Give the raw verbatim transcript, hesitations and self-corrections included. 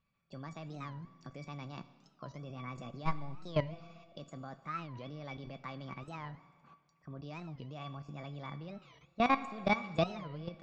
Cuma saya bilang, waktu saya nanya, kok sendirian aja? Ya mungkin it's about time, jadi lagi bad timing aja. Kemudian mungkin dia emosinya lagi labil. Ya sudah, jadilah begitu.